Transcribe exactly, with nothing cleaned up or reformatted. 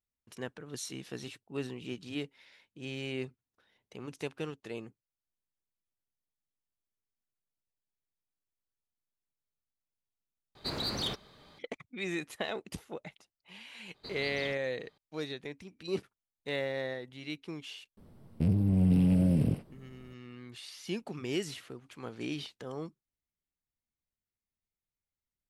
né, pra você fazer as coisas no dia a dia. E tem muito tempo que eu não treino. Visitar é muito forte. É, pô, já tem um tempinho. É, diria que uns, uns cinco meses foi a última vez. Então,